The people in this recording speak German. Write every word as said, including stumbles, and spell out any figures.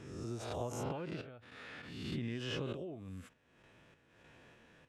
Das ist trotz heutiger chinesischer Drohungen.